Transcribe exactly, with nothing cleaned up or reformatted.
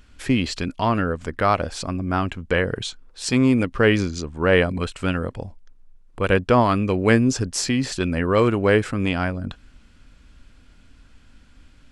feast in honor of the goddess on the Mount of Bears, singing the praises of Rhea most venerable. But at dawn the winds had ceased and they rowed away from the island.